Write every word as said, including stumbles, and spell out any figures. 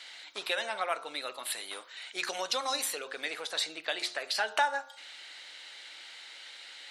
y que vengan a hablar conmigo al concello. Y como yo no hice lo que me dijo esta sindicalista exaltada,